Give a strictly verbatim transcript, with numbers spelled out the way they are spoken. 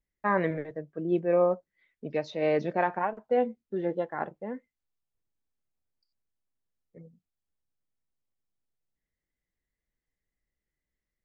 nel mio tempo libero mi piace giocare a carte. Tu giochi a carte? Mm.